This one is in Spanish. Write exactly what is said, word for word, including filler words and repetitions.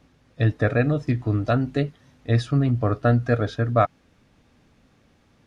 El terreno circundante es una importante reserva avícola.